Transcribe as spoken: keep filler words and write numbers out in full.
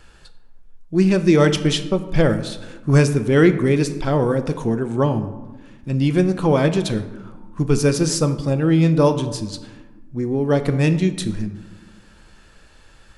We have the Archbishop of Paris, who has the very greatest power at the court of Rome, and even the coadjutor, who possesses some plenary indulgences. We will recommend you to him.